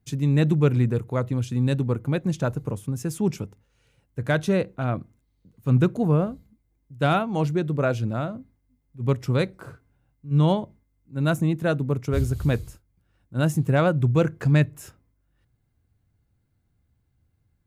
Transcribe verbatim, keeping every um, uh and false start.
един недобър лидер, когато имаш един недобър кмет, нещата просто не се случват. Така че а, Фандъкова, да, може би е добра жена, добър човек, но на нас не ни трябва добър човек за кмет. На нас ни трябва добър кмет.